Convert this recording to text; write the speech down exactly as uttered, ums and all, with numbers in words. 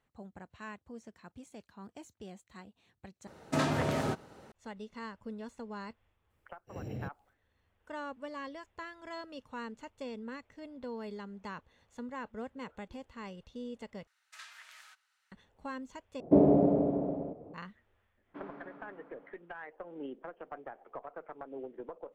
พงษ์ประภาสผู้สื่อข่าวพิเศษของ เอส บี เอส ไทยประจำสวัสดีค่ะคุณยศวัฒน์ครับสวัสดีครับกรอบเวลาเลือกตั้งเริ่มมีความชัดเจนมากขึ้นโดยลำดับสำหรับรถแมพประเทศไทยที่จะเกิดความชัดเจนสำหรับการเลือกตั้งจะเกิดขึ้นได้ต้องมีพระราชบัญญัติประกอบรัฐธรรมนูญหรือว่ากฎ